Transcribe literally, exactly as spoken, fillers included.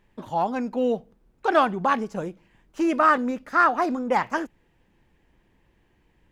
ขอเงินกูก็นอนอยู่บ้านเฉยๆที่บ้านมีข้าวให้มึงแดกทั้ง